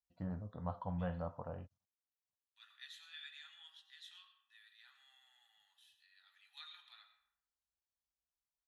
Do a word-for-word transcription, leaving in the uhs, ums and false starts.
que es lo que más convenga por ahí. Bueno, eso deberíamos, eso deberíamos eh, averiguarlo para